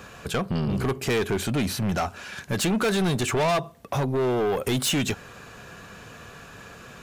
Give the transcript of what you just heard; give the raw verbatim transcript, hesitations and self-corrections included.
그렇죠? 음. 그렇게 될 수도 있습니다. 지금까지는 이제 조합하고 에이치유지